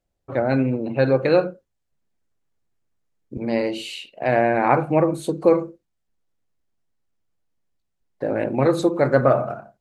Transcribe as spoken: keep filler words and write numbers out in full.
كمان حلوة كده. ماشي، آه عارف مرض السكر؟ تمام، مرض السكر ده بقى